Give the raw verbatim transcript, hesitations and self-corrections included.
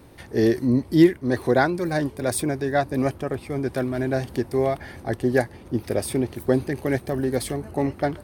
eh, ir mejorando las instalaciones de gas de nuestra región de tal manera que todas aquellas instalaciones que cuenten con esta obligación cumplan